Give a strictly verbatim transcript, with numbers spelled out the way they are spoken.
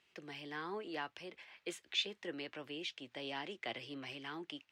तो महिलाओं या फिर इस क्षेत्र में प्रवेश की तैयारी कर रही महिलाओं की